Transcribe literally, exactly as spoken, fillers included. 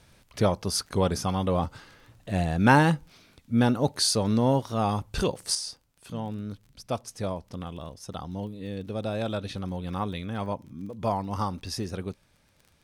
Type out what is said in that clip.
teaterskådisarna då eh, med. Men också några proffs från Stadsteatern eller sådär. Det var där jag lärde känna Morgan Alling när jag var barn och han precis hade gått